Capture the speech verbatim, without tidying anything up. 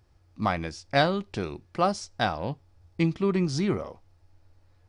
minus L two plus L including zero.